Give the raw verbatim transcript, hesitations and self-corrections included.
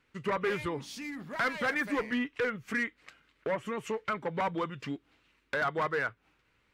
tutu abenso empani to bi emfiri osoro so enkobo abo abitu e abo abeya